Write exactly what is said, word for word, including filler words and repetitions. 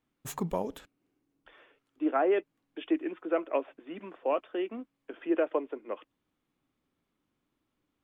aufgebaut? Die Reihe besteht insgesamt aus sieben Vorträgen. Vier davon sind noch